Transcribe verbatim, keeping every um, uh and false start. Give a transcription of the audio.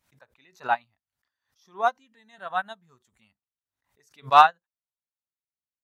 तक के लिए चलाई हैं। शुरुआती ट्रेनें रवाना भी हो चुकी हैं। इसके बाद